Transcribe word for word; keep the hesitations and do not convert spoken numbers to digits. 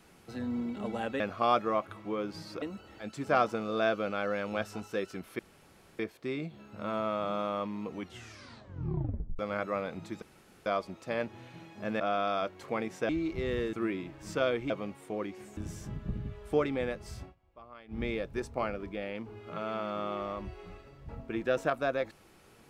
two thousand eleven. And Hard Rock was in two thousand eleven. I ran Western States in fifty, um, which then I had run it in two thousand ten, and then uh, twenty-seven. He is three, so he's seven forty, forty minutes behind me at this point of the game. Um, but he does have that extra